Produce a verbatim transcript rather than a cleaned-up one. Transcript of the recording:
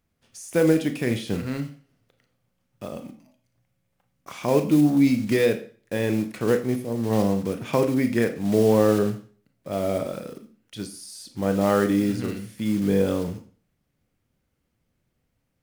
STEM education. Mm-hmm. Um, how do we get, and correct me if I'm wrong, but how do we get more uh, just minorities mm-hmm. or female